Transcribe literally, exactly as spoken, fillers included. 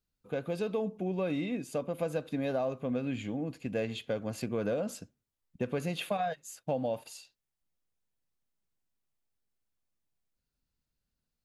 Qualquer coisa eu dou um pulo aí, só para fazer a primeira aula, pelo menos junto, que daí a gente pega uma segurança. Depois a gente faz home office.